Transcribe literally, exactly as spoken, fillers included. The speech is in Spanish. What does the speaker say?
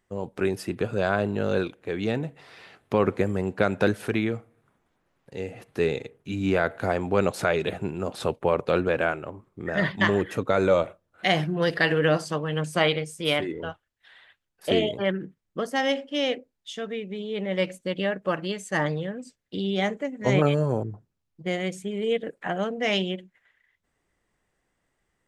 o principios de año del que viene, porque me encanta el frío. Este, y acá en Buenos Aires no soporto el verano, me da mucho calor. Es muy caluroso Buenos Aires, Sí, cierto. Eh, sí. Vos sabés que yo viví en el exterior por diez años y antes Oh, de, no. de decidir a dónde ir,